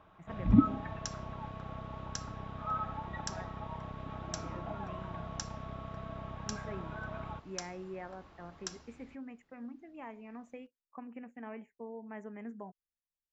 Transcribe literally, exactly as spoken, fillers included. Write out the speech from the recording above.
Isso aí. E aí ela, ela fez. Esse filme, tipo, é muita viagem. Eu não sei como que no final ele ficou mais ou menos bom.